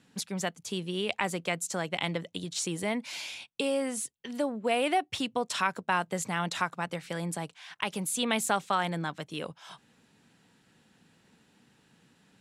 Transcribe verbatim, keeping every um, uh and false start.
screams at the T V as it gets to like the end of each season is the way that people talk about this now and talk about their feelings like, I can see myself falling in love with you.